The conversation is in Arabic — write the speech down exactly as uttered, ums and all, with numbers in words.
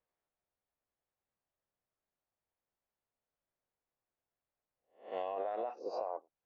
آه، لا لحظة صعبة.